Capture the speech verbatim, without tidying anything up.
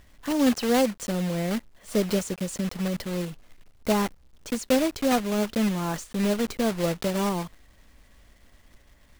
"I once read somewhere," said Jessica sentimentally, "that 'tis better to have loved and lost than never to have loved at all."